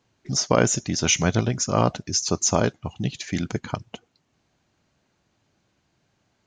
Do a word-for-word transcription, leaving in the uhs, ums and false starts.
Über die Lebensweise dieser Schmetterlingsart ist zurzeit noch nicht viel bekannt.